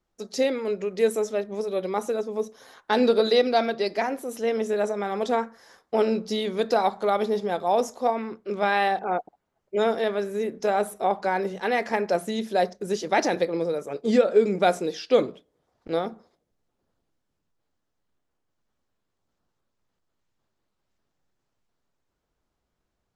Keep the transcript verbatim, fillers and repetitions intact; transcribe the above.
so Themen und du dir ist das vielleicht bewusst oder du machst dir das bewusst. Andere leben damit ihr ganzes Leben. Ich sehe das an meiner Mutter und die wird da auch, glaube ich, nicht mehr rauskommen, weil, äh, ne, ja, weil sie das auch gar nicht anerkannt, dass sie vielleicht sich weiterentwickeln muss oder dass an ihr irgendwas nicht stimmt. Ne?